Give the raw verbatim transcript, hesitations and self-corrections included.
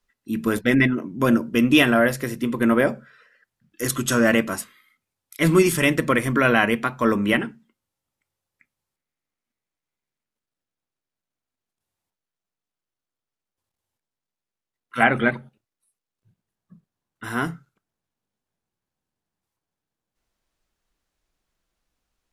Y pues venden, bueno, vendían, la verdad es que hace tiempo que no veo, he escuchado de arepas. Es muy diferente, por ejemplo, a la arepa colombiana. Claro, claro. Ajá.